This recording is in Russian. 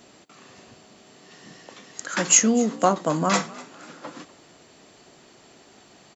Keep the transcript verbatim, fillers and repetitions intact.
хочу папа ма